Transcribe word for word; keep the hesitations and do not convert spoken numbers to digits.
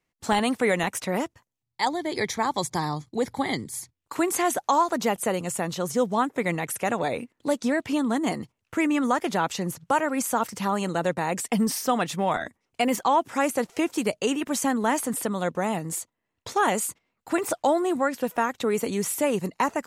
Planning for your next trip? Elevate your travel style with Quince. Quince has all the jet-setting essentials you'll want for your next getaway, like European linen, premium luggage options, buttery soft Italian leather bags, and so much more. And is all priced at fifty to eighty percent less than similar brands. Plus, Quince only works with factories that use safe and ethical